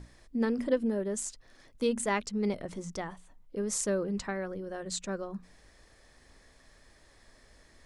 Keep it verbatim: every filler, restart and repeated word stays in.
None could have noticed the exact minute of his death. It was so entirely without a struggle.